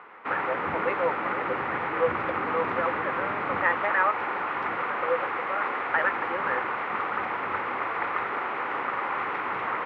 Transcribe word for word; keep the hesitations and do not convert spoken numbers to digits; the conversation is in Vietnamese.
Mà mình cũng không biết luôn, mình luôn luôn cái ống này nó không khai khác đâu. Tôi cũng có tay bắt ở dưới mà.